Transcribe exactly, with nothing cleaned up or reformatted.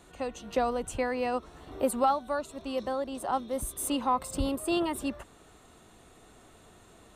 Coach Joe Laterio is well versed with the abilities of this Seahawks team, seeing as he